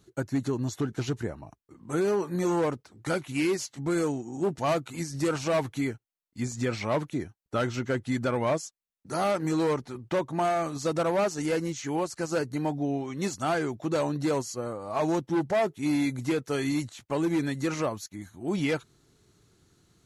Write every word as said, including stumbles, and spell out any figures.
— ответил настолько же прямо. «Был, милорд, как есть был, лупак из державки». «Из державки? Так же, как и Дарваз?» «Да, милорд, токма за Дарваза я ничего сказать не могу, не знаю, куда он делся, а вот лупак и где-то и половина державских уехал».